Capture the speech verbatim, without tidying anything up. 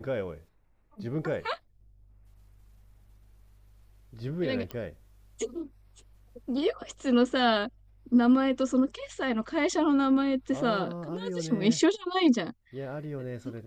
かいおい。自分かい。自分やないかい。美容室のさ、名前とその決済の会社の名前ってさ、必ずしも一緒じゃないじゃん。いや、あるよね、それね。